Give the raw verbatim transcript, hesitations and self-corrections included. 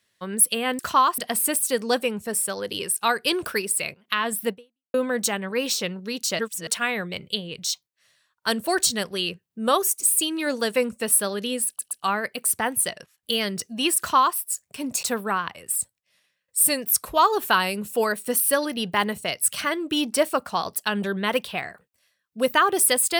and cost-assisted living facilities are increasing as the baby boomer generation reaches retirement age. Unfortunately, most senior living facilities are expensive, and these costs continue to rise. Since qualifying for facility benefits can be difficult under Medicare, without assistance,